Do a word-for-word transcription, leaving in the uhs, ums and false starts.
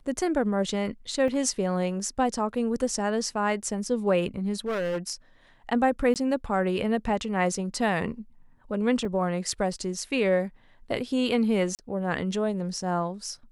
The timber merchant showed his feelings by talking with a satisfied sense of weight in his words, and by praising the party in a patronizing tone, when Winterbourne expressed his fear that he and his were not enjoying themselves.